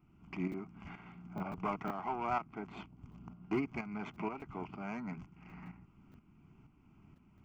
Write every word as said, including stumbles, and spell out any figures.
to you. Uh, but our whole outfit's deep in this political thing, and